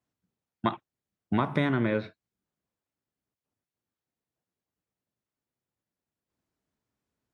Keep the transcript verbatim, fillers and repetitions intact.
Uma, uma pena mesmo.